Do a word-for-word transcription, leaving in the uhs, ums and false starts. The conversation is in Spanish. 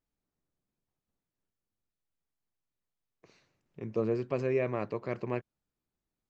Entonces, para ese día me va a tocar tomar